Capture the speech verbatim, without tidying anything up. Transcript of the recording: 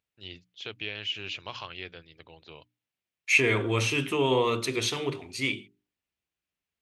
你这边是什么行业的？您的工作？是，我是做这个生物统计。